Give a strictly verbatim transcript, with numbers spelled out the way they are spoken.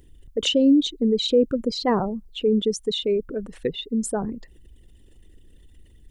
A change in the shape of the shell changes the shape of the fish inside.